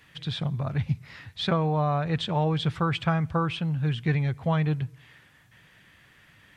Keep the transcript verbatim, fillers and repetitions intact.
to somebody. So uh, it's always a first-time person who's getting acquainted